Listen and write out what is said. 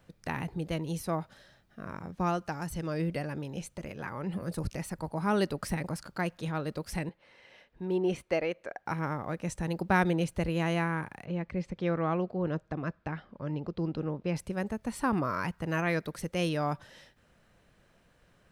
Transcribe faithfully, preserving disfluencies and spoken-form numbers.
että miten iso valta-asema yhdellä ministerillä on, on suhteessa koko hallitukseen, koska kaikki hallituksen ministerit, äh, oikeastaan niin kuin pääministeriä ja, ja Krista Kiurua lukuun ottamatta, on niin kuin tuntunut viestivän tätä samaa, että nämä rajoitukset ei ole